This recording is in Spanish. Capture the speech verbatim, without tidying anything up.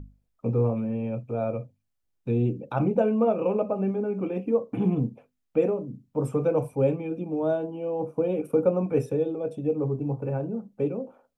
con tus amigos, claro. Sí, a mí también me agarró la pandemia en el colegio, pero por suerte no fue en mi último año, fue, fue cuando empecé el bachiller los últimos tres años, pero